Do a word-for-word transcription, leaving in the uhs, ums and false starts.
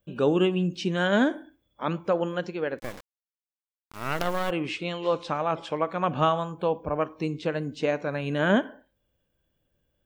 గౌరవించినా అంత ఉన్నతికి వెడతాడు. ఆడవారి విషయంలో చాలా చులకన భావంతో ప్రవర్తించడం చేతనైనా